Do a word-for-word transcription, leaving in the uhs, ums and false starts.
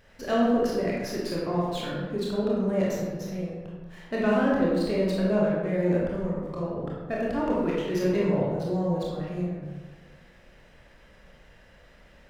As elephant's neck sits an officer, his golden lance in his hand, and behind him stands another bearing a pillar of gold, at the top of which is an emerald as long as my hand.